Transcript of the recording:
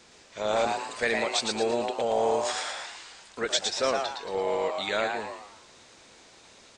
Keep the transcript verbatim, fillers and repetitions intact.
Um, very much in the mould of Richard the Third or Iago.